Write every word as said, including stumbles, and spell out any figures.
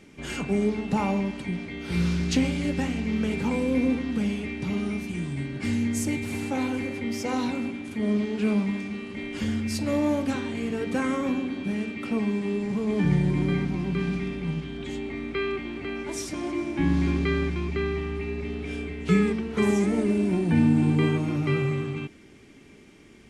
Un po' tu, Japan make homemade perfume. Sit far from south from Joe, snow guide down with clothes. I said, you know.